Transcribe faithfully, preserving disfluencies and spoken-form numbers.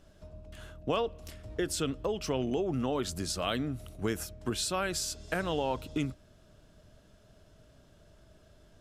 Well, it's an ultra-low noise design with precise analog in